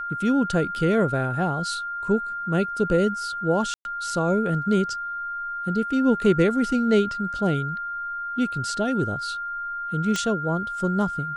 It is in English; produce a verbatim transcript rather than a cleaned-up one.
If you will take care of our house, cook, make the beds, wash, sew and knit, and if you will keep everything neat and clean, you can stay with us, and you shall want for nothing.